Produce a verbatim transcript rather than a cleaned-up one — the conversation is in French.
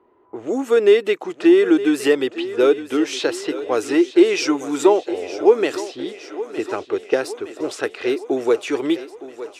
Vous venez d'écouter le deuxième épisode de Chassé-Croisé et je vous en remercie. C'est un podcast consacré aux voitures mythiques.